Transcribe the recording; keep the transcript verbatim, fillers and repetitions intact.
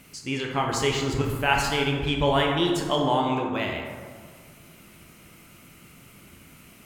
So these are conversations with fascinating people I meet along the way.